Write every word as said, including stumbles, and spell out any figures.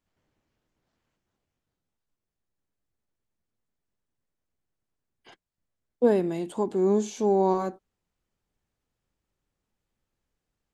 对，没错。比如说，